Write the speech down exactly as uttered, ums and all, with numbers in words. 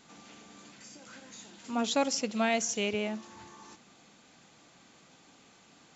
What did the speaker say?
мажор седьмая серия